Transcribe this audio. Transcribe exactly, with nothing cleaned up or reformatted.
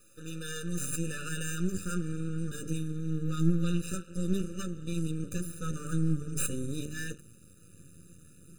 لما نزل على محمد وهو الحق من ربهم كفر عنهم سيئات